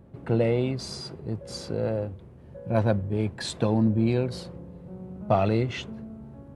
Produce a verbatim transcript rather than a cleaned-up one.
Clays, it's uh, rather big stone wheels, polished.